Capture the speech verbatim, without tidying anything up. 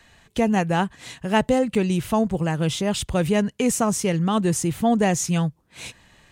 Canada rappelle que les fonds pour la recherche proviennent essentiellement de ses fondations.